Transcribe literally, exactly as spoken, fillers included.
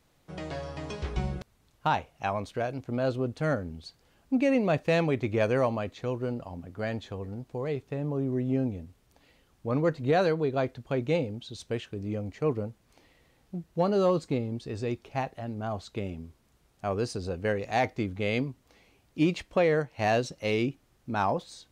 Hi, Alan Stratton from Eswood Turns. I'm getting my family together, all my children, all my grandchildren, for a family reunion. When we're together, we like to play games, especially the young children. One of those games is a cat and mouse game. Now, this is a very active game. Each player has a mouse